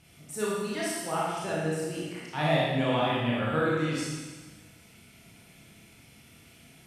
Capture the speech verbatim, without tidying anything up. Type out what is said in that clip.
So we just watched them this week. I had no, I had never heard of these.